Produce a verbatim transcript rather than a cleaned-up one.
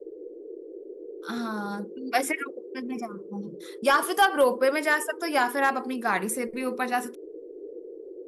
हाँ तो वैसे रोपवे में जाना है, या फिर तो आप रोपवे में जा सकते हो, या फिर आप अपनी गाड़ी से भी ऊपर जा सकते